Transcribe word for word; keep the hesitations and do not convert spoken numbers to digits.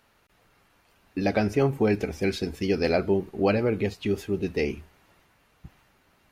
La canción fue el tercer sencillo del álbum Whatever Gets You Through the Day.